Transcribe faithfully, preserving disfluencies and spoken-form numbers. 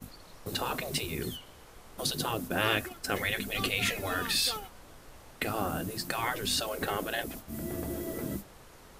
I'm talking to you. I'm supposed to talk back. That's how radio communication works. God, these guards are so incompetent.